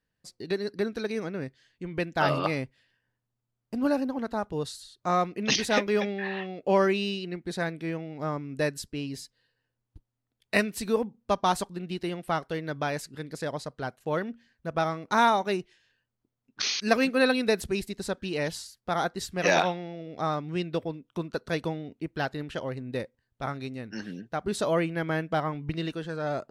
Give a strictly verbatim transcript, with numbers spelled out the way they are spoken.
ganun, ganun talaga yung ano eh, yung bentahe uh, niya eh. And wala rin ako natapos. Um, inimpisahan ko yung Ori, inimpisahan ko yung um, Dead Space. And siguro papasok din dito yung factor na bias rin kasi ako sa platform na parang, ah, okay, laruin ko na lang yung Dead Space dito sa P S para at least meron yeah. akong um, window kung, kung try kong i-platinum siya or hindi. Parang ganyan. Mm-hmm. Tapos sa Ori naman, parang binili ko siya sa